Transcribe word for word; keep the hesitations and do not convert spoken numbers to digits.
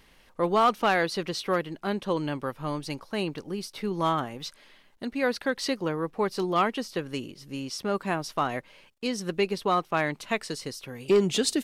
where wildfires have destroyed an untold number of homes and claimed at least two lives. N P R's Kirk Sigler reports the largest of these, the Smokehouse Fire, is the biggest wildfire in Texas history. In just a